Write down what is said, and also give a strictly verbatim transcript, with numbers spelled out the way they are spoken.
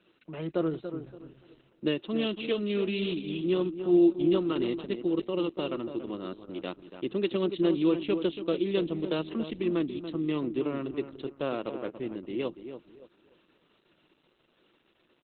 많이 떨어졌습니다. 네, 청년 취업률이 이 년 후, 이 년 만에 최대폭으로 떨어졌다라는 보도가 나왔습니다. 예, 통계청은 지난 이월 취업자 수가 일 년 전보다 삼십일만 이천 명 늘어나는 데 그쳤다라고 발표했는데요.